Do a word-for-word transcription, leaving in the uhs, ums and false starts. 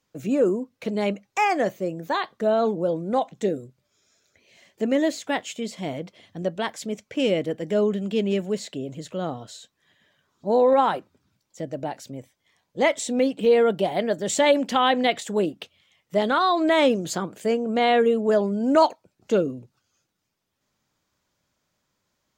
You can name anything that girl will not do." The miller scratched his head, and the blacksmith peered at the golden guinea of whisky in his glass. "All right," said the blacksmith. "Let's meet here again at the same time next week. Then I'll name something Mary will not do."